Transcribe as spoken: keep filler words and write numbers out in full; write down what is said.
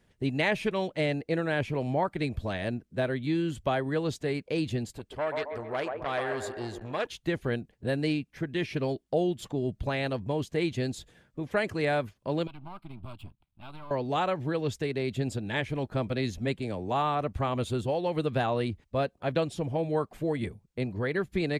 the national and international marketing plan that are used by real estate agents to target the right buyers is much different than the traditional old school plan of most agents who frankly have a limited marketing budget. Now, there are a lot of real estate agents and national companies making a lot of promises all over the valley, but I've done some homework for you. In Greater Phoenix,